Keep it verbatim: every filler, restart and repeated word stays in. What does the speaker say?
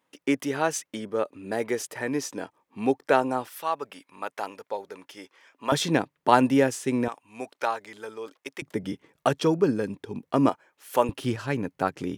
ꯏꯇꯤꯍꯥꯁ ꯏꯕ ꯃꯦꯒꯥꯁꯊꯦꯅꯤꯁꯅ ꯃꯨꯛꯇꯥ ꯉꯥ ꯐꯥꯕꯒꯤ ꯃꯇꯥꯡꯗ ꯄꯥꯎꯗꯝꯈꯤ꯫ ꯃꯁꯤꯅ ꯄꯥꯟꯗ꯭ꯌꯁꯤꯡꯅ ꯃꯨꯛꯇꯥꯒꯤ ꯂꯂꯣꯜ ꯏꯇꯤꯛꯇꯒꯤ ꯑꯆꯧꯕ ꯂꯟ ꯊꯨꯝ ꯑꯃ ꯐꯪꯈꯤ ꯍꯥꯏꯅ ꯇꯥꯛꯂꯤ꯫